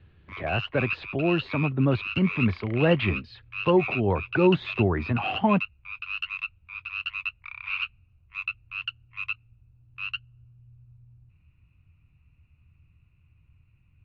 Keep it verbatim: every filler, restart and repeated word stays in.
podcast that explores some of the most infamous legends, folklore, ghost stories, and haunt.